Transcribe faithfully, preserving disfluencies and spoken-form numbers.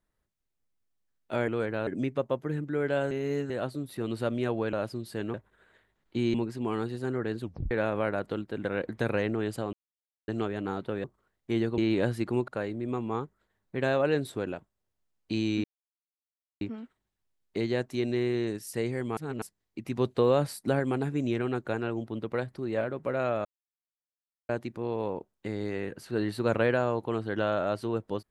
A ver, lo era. Mi papá, por ejemplo, era de, de Asunción, o sea, mi abuela asunceno, y como que se mudaron hacia San Lorenzo, era barato el, terre- el terreno y esa onda, entonces no había nada todavía. Y ellos, como- y así como que ahí mi mamá era de Valenzuela, y Ujú. ella tiene seis hermanas, y tipo todas las hermanas vinieron acá en algún punto para estudiar o para, para, tipo, eh, seguir su carrera o conocer a su esposa.